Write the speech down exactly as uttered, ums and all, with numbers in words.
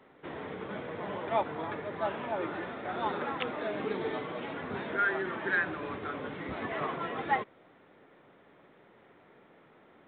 Troppo? Dai, io lo prendo ottantacinque.